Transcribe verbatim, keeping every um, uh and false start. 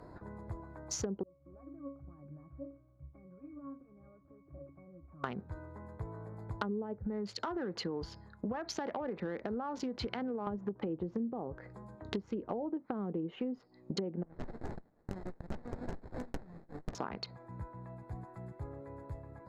Simply select the required method and rerun the analysis at any time. Unlike most other tools, Website Auditor allows you to analyze the pages in bulk. To see all the found issues, diagnose the site.